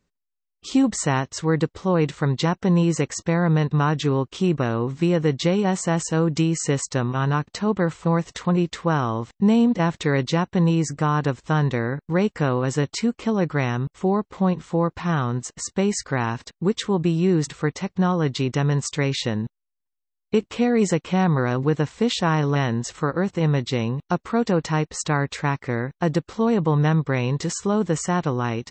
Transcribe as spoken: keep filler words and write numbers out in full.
CubeSats were deployed from Japanese experiment module Kibo via the J S S O D system on October fourth twenty twelve. Named after a Japanese god of thunder, Reiko is a two kilogram (four point four pounds) spacecraft, which will be used for technology demonstration. It carries a camera with a fisheye lens for Earth imaging, a prototype star tracker, a deployable membrane to slow the satellite,